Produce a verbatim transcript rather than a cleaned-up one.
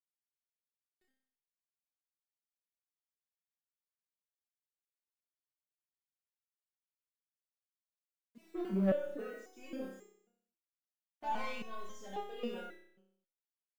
Ay, no, esa es la película.